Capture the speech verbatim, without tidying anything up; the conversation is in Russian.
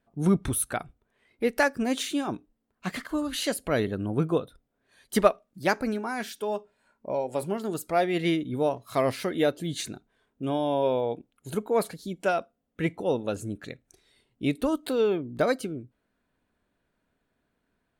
выпуска. Итак, начнем. А как вы вообще справили Новый год? Типа, я понимаю, что, возможно, вы справили его хорошо и отлично, но вдруг у вас какие-то приколы возникли. И тут давайте